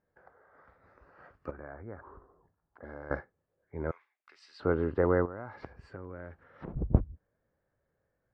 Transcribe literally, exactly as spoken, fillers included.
But uh, yeah, uh, you know, this is what the way we're at. So uh,